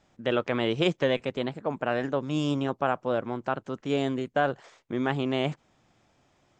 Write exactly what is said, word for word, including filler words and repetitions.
de lo que me dijiste, de que tienes que comprar el dominio para poder montar tu tienda y tal, me imaginé